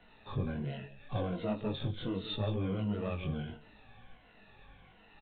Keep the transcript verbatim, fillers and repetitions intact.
chorenie. Ale zápasy, čo sa je veľmi vážne.